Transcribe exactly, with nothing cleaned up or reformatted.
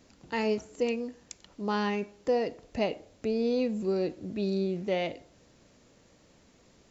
I think my third pet peeve would be that